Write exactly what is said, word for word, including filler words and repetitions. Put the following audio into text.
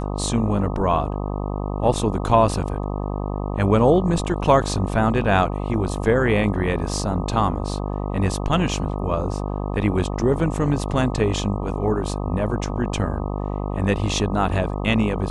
soon went abroad, also the cause of it. And when old Mister Clarkson found it out, he was very angry at his son Thomas, and his punishment was that he was driven from his plantation with orders never to return, and that he should not have any of his